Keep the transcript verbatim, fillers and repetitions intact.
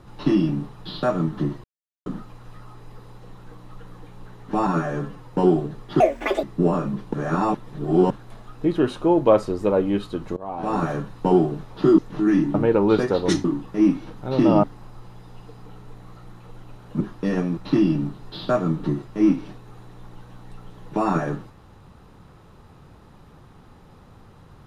nineteen seventy. Five oh two one. These were school buses that I used to drive. Five oh two three. I made a list of them. Eight. I don't know. Nineteen seventy-eight. Five.